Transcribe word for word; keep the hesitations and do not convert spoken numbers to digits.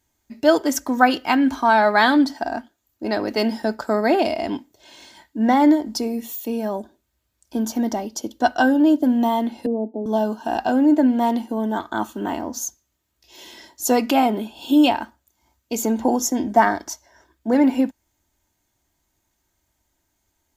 built this great empire around her, you know, within her career. Men do feel intimidated, but only the men who are below her, only the men who are not alpha males. So again, here it's important that women who